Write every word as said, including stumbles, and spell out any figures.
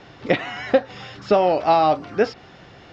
So uh, this